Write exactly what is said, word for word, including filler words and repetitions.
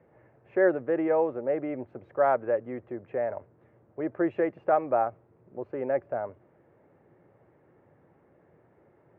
share the videos, and maybe even subscribe to that YouTube channel. We appreciate you stopping by. We'll see you next time.